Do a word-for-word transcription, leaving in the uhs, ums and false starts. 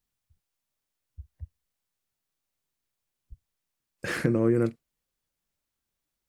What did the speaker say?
No, yo no.